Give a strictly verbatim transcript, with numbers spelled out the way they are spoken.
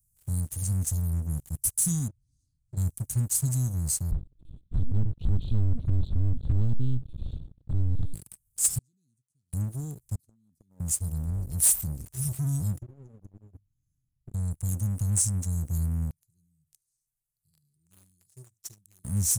어, 부상당하고 또 특히 어, 북한 체제에서 이런 정치인 방송 그날이 어, 사진을 이렇게 알고 대통령이 되는 사람은 없을 겁니다. 어, 바이든 당선자에 대한 인식